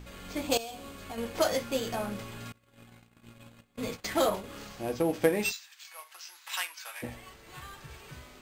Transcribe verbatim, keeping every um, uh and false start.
to here and we put the seat on. And it's cool. Now it's all finished. Just got to put some paint on it.